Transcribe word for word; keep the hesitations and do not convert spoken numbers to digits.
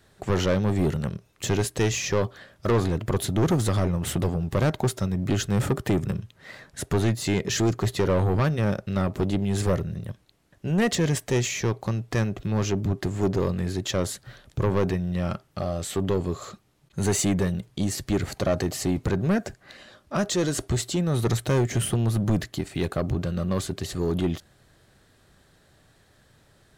вважаємо вірним, через те, що розгляд процедури в загальному судовому порядку стане більш неефективним з позиції швидкості реагування на подібні звернення. Не через те, що контент може бути видалений за час проведення а, судових засідань і спір втратить свій предмет, а через постійно зростаючу суму збитків, яка буде наноситись володільцю.